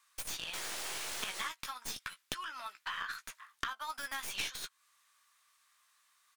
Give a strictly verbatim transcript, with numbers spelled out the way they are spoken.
Elle attendit que tout le monde parte, abandonna ses chaussures